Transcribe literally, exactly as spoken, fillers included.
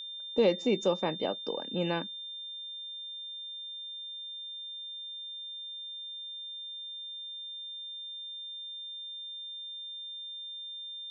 对，自己做饭比较多，你呢？